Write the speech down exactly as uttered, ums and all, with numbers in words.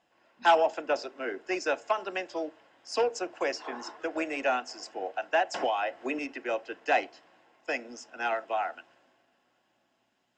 How often does it move? These are fundamental sorts of questions that we need answers for, and that's why we need to be able to date things in our environment.